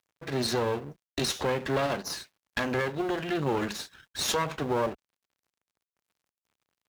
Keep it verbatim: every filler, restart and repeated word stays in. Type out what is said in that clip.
reserve is quite large and regularly holds softball